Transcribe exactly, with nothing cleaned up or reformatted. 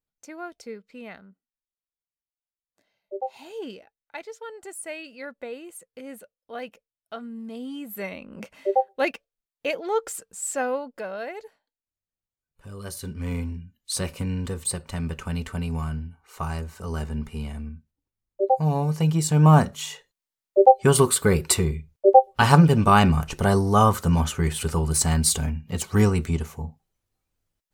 two oh two p.m. Hey, I just wanted to say your base is, like, amazing. Like, it looks so good. Pearlescent Moon, second of September twenty twenty-one, five eleven p.m. Oh, thank you so much. Yours looks great too. I haven't been by much, but I love the moss roofs with all the sandstone. It's really beautiful.